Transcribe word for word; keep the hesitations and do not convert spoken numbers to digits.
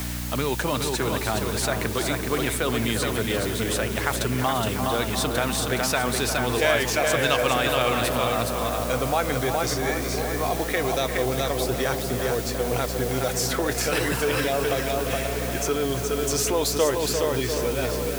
I mean, we'll come on to Two and a Kind in a second, but you, when you're filming music videos, you're saying you have to mime, don't you? Sometimes it's a big sound system, otherwise yeah, exactly. something off an iPhone or something like that. Uh, the miming bit, is, is, I'm okay with that, but when it comes to the acting part, you don't have to do that storytelling thing. It's a little, it's a, it's a slow start. Slow start.